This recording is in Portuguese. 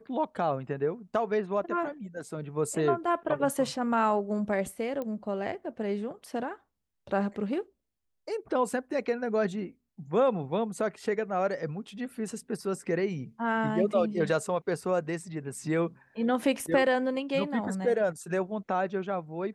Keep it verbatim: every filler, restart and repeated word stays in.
local, entendeu? Talvez vou até para Ah, Minas, onde e você não dá para falou. você chamar algum parceiro, algum colega para ir junto, será? Para o Rio? Então, sempre tem aquele negócio de vamos, vamos, só que chega na hora, é muito difícil as pessoas querem ir. E Ah, eu não, eu entendi. já sou uma pessoa decidida. Se eu, E não fica eu esperando ninguém, não fico não, né? esperando, se deu vontade, eu já vou e